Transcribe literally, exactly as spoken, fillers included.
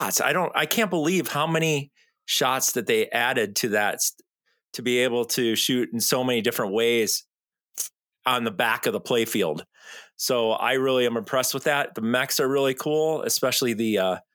I don't, I can't believe how many shots that they added to that to be able to shoot in so many different ways on the back of the play field. So I really am impressed with that. The mechs are really cool, especially the, uh,